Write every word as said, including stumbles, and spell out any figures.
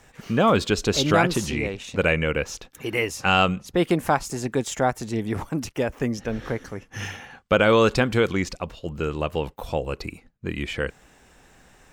No, it's just a strategy that I noticed. It is. Um, Speaking fast is a good strategy if you want to get things done quickly. But I will attempt to at least uphold the level of quality that you shared.